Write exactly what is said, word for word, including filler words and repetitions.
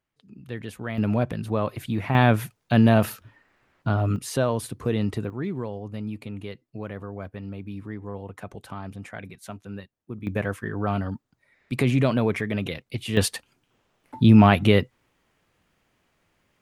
they're just random weapons. Well, if you have enough um, cells to put into the reroll, then you can get whatever weapon, maybe rerolled a couple times and try to get something that would be better for your run, or because you don't know what you're going to get. It's just, you might get